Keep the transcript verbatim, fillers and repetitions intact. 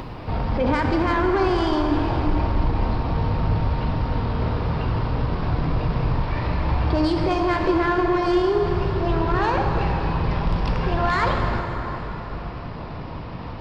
Say happy Halloween. Can you say happy Halloween? You want? You want?